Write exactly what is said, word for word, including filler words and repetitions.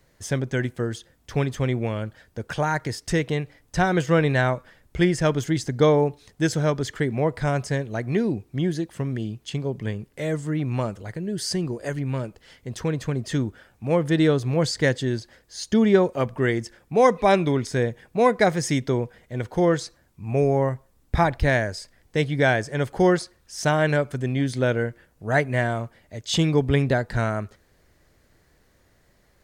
December thirty-first, twenty twenty-one. The clock is ticking. Time is running out. Please help us reach the goal. This will help us create more content like new music from me, Chingo Bling, every month, like a new single every month in twenty twenty-two. More videos, more sketches, studio upgrades, more pan dulce, more cafecito, and of course, more podcasts. Thank you guys. And of course, sign up for the newsletter right now at chingo bling dot com.